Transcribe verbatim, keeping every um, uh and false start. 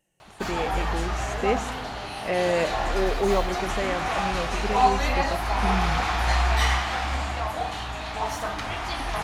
För det är egoistiskt. Eh, och, och jag brukar säga att jag tycker det är egoistiskt att